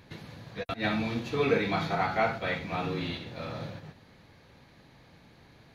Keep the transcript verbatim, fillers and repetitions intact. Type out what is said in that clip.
yang muncul dari masyarakat baik melalui uh,